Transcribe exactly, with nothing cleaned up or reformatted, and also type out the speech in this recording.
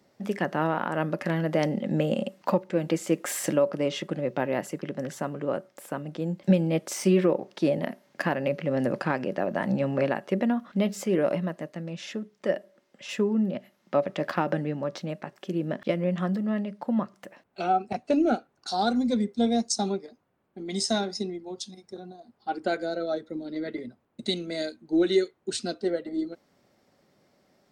ඉතින් කතාව ආරම්භ කරන්න දැන් මේ කොප් twenty-six ලෝක දේශගුණ විපර්යාසය පිළිබඳ සමුළුවත් සමගින් මේ net zero කියන කාරණේ පිළිබඳව කාගේද අවධානය යොමු වෙලා තිබෙනවා. net zero එහෙමත් නැත්නම් මේ ශුද්ධ ශූන්‍ය බවට කාබන් විමෝචනය පත් කිරීම යනුවෙන් හඳුන්වන්නේ කුමක්ද? ඇත්තන්ම කාර්මික විප්ලවයත් සමග මිනිසා විසින් විමෝචනය කරන හරිතාගාර වායු ප්‍රමාණය වැඩි වෙනවා. ඉතින් මේ ගෝලීය උෂ්ණත්වය වැඩිවීම